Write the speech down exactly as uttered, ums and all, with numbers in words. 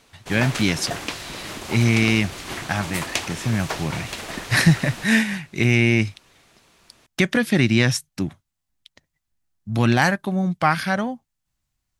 Yo empiezo. Eh, a ver, ¿qué se me ocurre? Eh, ¿qué preferirías tú? ¿Volar como un pájaro